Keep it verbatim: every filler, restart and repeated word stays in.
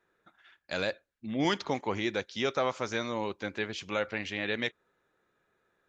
Ela é muito concorrida aqui. Eu estava fazendo, tentei vestibular para engenharia mecânica.